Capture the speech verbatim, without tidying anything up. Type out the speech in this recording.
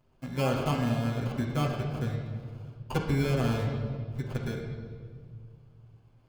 God, someone is not the same. Copy the line. It's a